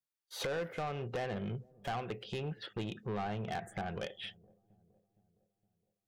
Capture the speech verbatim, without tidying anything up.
Sir John Denham found the King's fleet lying at Sandwich.